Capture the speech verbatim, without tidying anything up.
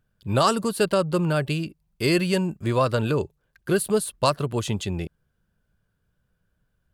నాలుగో శతాబ్దం నాటి ఏరియన్ వివాదంలో క్రిస్మస్ పాత్ర పోషించింది.